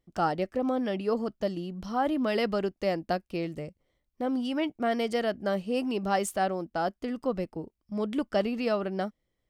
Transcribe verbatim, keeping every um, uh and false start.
ಕಾರ್ಯಕ್ರಮ ನಡ್ಯೋ ಹೊತ್ತಲ್ಲಿ ಭಾರಿ ಮಳೆ ಬರುತ್ತೆ ಅಂತ ಕೇಳ್ದೆ. ನಮ್ ಈವೆಂಟ್ ಮ್ಯಾನೇಜರ್ ಅದ್ನ ಹೇಗ್ ನಿಭಾಯಿಸ್ತಾರೋಂತ ತಿಳ್ಕೋಬೇಕು. ಮೊದ್ಲು ಕರೀರಿ ಅವ್ರನ್ನ.